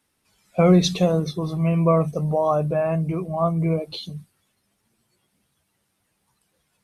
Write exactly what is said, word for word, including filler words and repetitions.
Harry Styles was a member of the boy band One Direction.